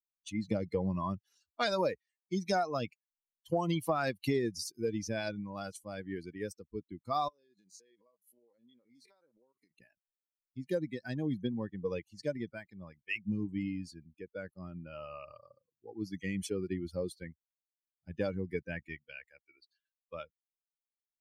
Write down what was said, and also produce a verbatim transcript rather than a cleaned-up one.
she's got going on. By the way, he's got like twenty-five kids that he's had in the last five years that he has to put through college and save up for. And, you know, he's got to work again. He's got to get, I know he's been working, but like he's got to get back into like big movies and get back on, uh, what was the game show that he was hosting? I doubt he'll get that gig back after this. But